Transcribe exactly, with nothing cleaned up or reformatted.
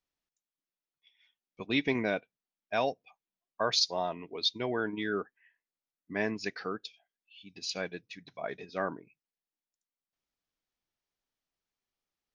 Believing that Alp Arslan was nowhere near Manzikert, he decided to divide his army.